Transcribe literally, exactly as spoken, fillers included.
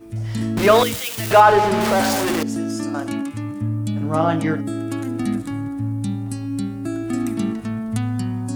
The only thing that God is impressed with is His Son. And Ron, you're